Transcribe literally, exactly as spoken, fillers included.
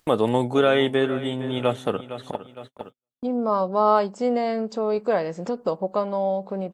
今どのぐらいベルリンにいらっしゃるんですか？今はいちねんちょいくらいですね。ちょっと他の国